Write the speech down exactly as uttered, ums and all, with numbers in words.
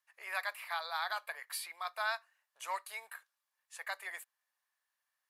Είδα κάτι χαλαρά τρεξίματα, τζόκινγκ, σε κάτι ρυθμό.